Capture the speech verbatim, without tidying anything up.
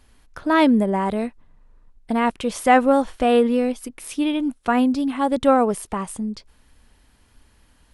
climbed the ladder, and after several failures succeeded in finding how the door was fastened.